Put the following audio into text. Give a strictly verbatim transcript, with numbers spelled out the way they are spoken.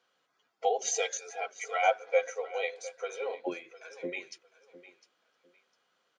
Both sexes have drab ventral wings, presumably as a means.